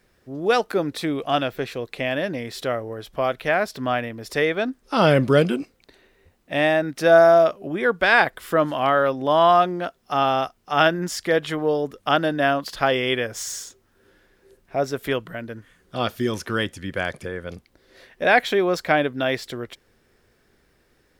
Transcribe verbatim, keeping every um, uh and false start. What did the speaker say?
Welcome to Unofficial Canon, a Star Wars podcast. My name is Taven. I'm Brendan. And uh, we are back from our long, uh, unscheduled, unannounced hiatus. How's it feel, Brendan? Oh, it feels great to be back, Taven. It actually was kind of nice to return.